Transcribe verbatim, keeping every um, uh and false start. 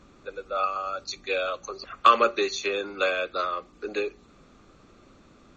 的这个阿玛德钱来的，的